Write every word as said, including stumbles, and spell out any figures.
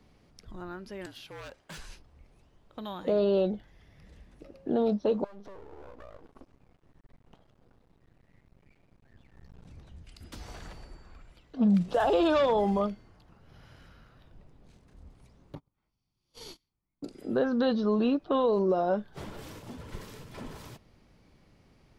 Hold on, I'm taking a short. Hold on. Dude. Let me take one for Damn! This bitch lethal.